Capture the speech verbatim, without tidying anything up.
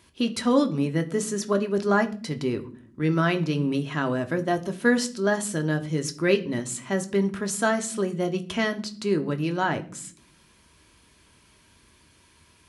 He told me that this is what he would like to do, reminding me, however, that the first lesson of his greatness has been precisely that he can't do what he likes.